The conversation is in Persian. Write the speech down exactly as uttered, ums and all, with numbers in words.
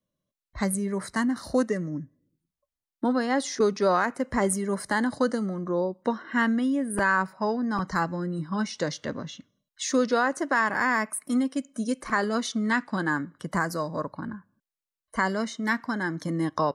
پذیرفتن خودمون. ما باید شجاعت پذیرفتن خودمون رو با همه ضعف‌ها و ناتوانی‌هاش داشته باشیم. شجاعت برعکس اینه که دیگه تلاش نکنم که تظاهر کنم. تلاش نکنم که نقاب